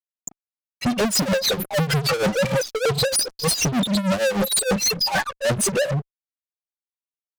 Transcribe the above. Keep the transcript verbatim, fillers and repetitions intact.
The incidence of uncontrolled illness was just distributed in Maryland State since back once again.